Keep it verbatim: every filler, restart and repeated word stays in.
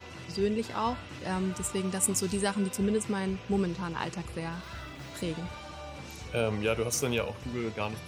persönlich auch. Ähm, deswegen, das sind so die Sachen, die zumindest meinen momentanen Alltag sehr prägen. Ähm, ja, du hast dann ja auch Google gar nicht